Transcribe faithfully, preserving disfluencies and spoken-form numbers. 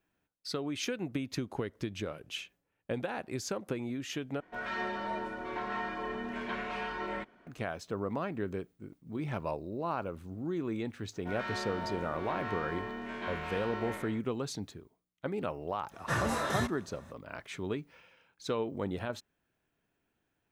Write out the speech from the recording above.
So we shouldn't be too quick to judge. And that is something you should know. A reminder that we have a lot of really interesting episodes in our library available for you to listen to. I mean, a lot, hundreds of them, actually. So when you have